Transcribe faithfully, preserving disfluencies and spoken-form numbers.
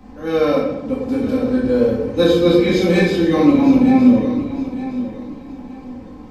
Uh, the, the, the, the, the, let's let's get some history on the on the on the.